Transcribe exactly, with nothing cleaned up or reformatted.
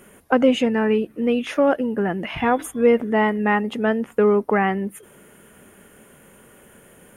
Additionally, Nature England helps with land management through grants.